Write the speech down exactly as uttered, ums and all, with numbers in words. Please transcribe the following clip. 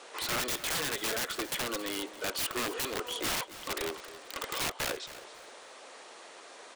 So when you turn it, you're actually turning the that screw inwards. Yeah. Okay. Clockwise.